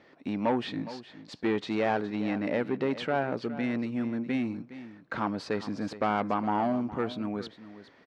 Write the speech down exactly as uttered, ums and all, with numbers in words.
emotions, spirituality, and the everyday trials of being a human being. Conversations inspired by my own personal